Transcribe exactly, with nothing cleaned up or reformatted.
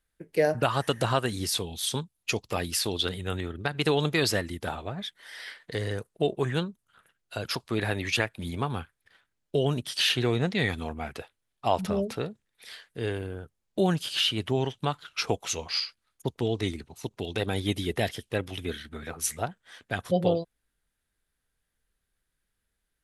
Ya. Daha da daha da iyisi olsun. Çok daha iyisi olacağına inanıyorum ben. Bir de onun bir özelliği daha var. Ee, o oyun e, çok böyle hani yüceltmeyeyim ama on iki kişiyle oynanıyor ya normalde. altı Hı. altı. Ee, on iki kişiyi doğrultmak çok zor. Futbol değil bu. Futbolda hemen yedi yedi erkekler buluverir böyle hızla. Ben Hı futbol hı.